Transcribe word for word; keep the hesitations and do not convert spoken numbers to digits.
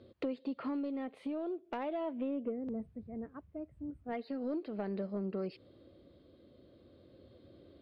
Durch die Kombination beider Wege lässt sich eine abwechslungsreiche Rundwanderung durchführen.